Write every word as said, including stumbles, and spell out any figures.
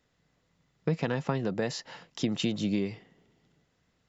where can I find the best Kimchi Jjigae